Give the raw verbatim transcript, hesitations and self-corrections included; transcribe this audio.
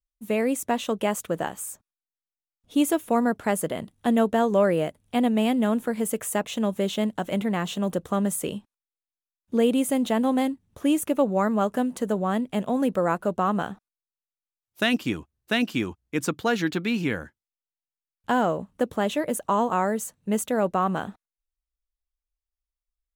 Very special guest with us. He's a former president, a Nobel laureate, and a man known for his exceptional vision of international diplomacy. Ladies and gentlemen, please give a warm welcome to the one and only Barack Obama. Thank you, thank you, it's a pleasure to be here. Oh, the pleasure is all ours, Mister Obama.